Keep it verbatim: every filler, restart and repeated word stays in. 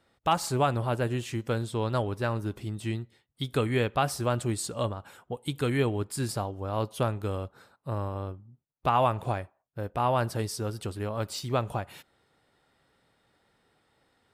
八十万的话再去区分说，那我这样子平均一个月八十万除以十二嘛，我一个月我至少我要赚个呃八万块，对，八万乘以十二是九十六，呃七万块。